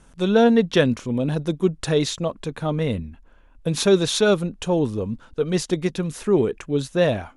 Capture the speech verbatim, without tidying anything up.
The learned gentleman had the good taste not to come in, and so the servant told them that Mister Gitemthruet was there.